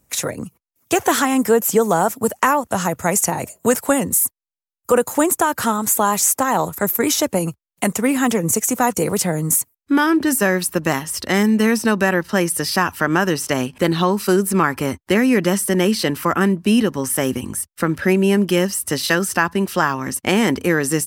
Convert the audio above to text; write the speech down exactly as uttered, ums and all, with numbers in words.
Get the high-end goods you'll love without the high price tag with Quince. Go to quince.com slash style for free shipping and three sixty-five day returns. Mom deserves the best, and there's no better place to shop for Mother's Day than Whole Foods Market. They're your destination for unbeatable savings, from premium gifts to show-stopping flowers and irresistible